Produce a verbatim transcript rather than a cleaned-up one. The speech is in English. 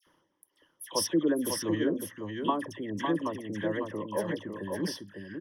Frau Zögerlein de Florieux, Marketing and Brand Marketing Director of Hector Dynamics,